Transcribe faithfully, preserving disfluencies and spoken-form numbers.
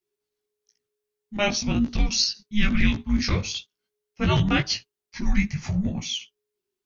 Març ventós i abril plujós fan el maig florit i fumós.